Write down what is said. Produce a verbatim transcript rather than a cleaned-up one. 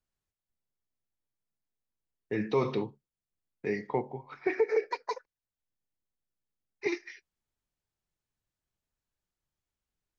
El Toto de Coco.